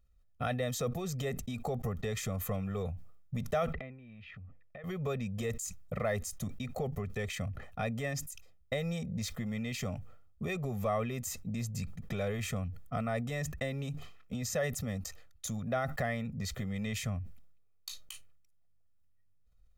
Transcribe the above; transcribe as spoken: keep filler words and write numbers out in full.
and dem suppose get equal protection from law without any issue. Everybody gets right to equal protection against any discrimination wey go violate dis declaration and against any incitement to dat kind discrimination.